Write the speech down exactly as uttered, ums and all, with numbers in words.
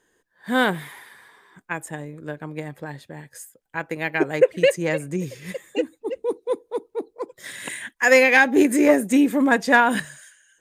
Huh. I tell you, look, I'm getting flashbacks. I think I got like P T S D. I think I got P T S D from my child